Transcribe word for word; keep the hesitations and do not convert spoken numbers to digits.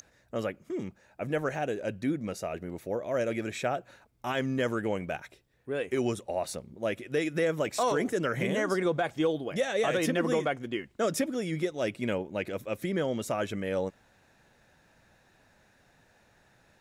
And I was like, hmm, I've never had a, a dude massage me before. All right, I'll give it a shot. I'm never going back. Really? It was awesome. Like, they, they have, like, strength oh, in their hands. You're never going to go back the old way. Yeah, yeah. I thought you're never going back to the dude. No, typically you get, like, you know, like a, a female massage a male.